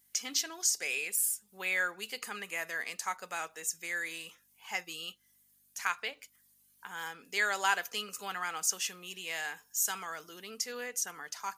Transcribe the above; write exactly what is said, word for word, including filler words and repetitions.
intentional space where we could come together and talk about this very heavy topic. Um, there are a lot of things going around on social media. Some are alluding to it. Some are talking